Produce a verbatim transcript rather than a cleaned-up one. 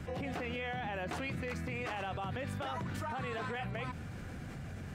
Kingston year at a Sweet sixteen, at a Bar Mitzvah. Honey, the great make.